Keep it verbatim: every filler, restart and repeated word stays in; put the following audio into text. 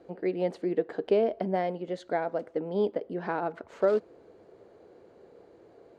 ingredients for you to cook it, and then you just grab like the meat that you have frozen.